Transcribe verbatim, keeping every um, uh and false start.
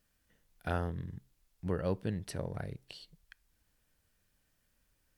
Um, we're open till like